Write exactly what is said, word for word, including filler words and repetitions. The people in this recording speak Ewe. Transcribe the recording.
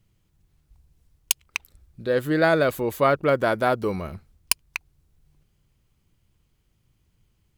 Ɖevi la le fofoa kple dadaa dome.